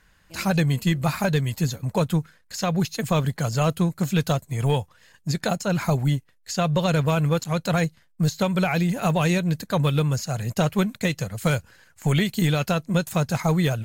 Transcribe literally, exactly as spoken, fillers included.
ሓደ ሚእቲ ብሓደ ሚእቲ ዝዕምቆቱ ክሳብ ውሽጢ ፋብሪካ ዛቱ ክፍልታት ነይርዎ ዝቃጸል ሓዊ ክሳብ ብቐረባ ንበጽሖ ጥራይ ምስቶም ብላዕሊ ኣብ ኣየር ንጥቀመሎም መሳርሒታት እውን ከይተረፈ ፍሉይ ክኢላታት መጥፋእቲ ሓዊ ኣሎ